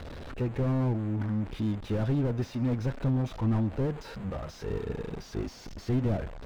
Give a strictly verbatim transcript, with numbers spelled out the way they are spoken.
quelqu'un qui, qui arrive à dessiner exactement ce qu'on a en tête, bah c'est idéal.